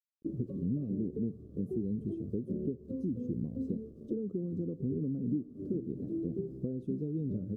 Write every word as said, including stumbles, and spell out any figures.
会迎来落幕，但四人却选择组队继续冒险。这让渴望交到朋友的麦路特别感动。后来学校院长还